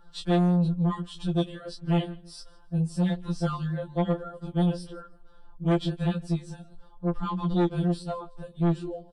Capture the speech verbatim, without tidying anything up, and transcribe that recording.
Schmeling marched to the nearest banks and sacked the cellar and larder of the minister, which at that season were probably better stocked than usual.